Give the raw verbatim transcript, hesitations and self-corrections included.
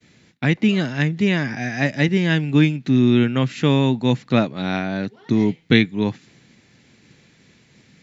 I think I think I I I think I'm going to North Shore Golf Club uh to play golf.